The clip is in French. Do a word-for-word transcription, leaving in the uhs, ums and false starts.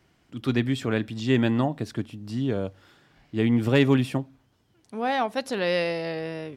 tout au début sur l'L P G A et maintenant, qu'est-ce que tu te dis ? Il euh, y a une vraie évolution ? Ouais, en fait, les...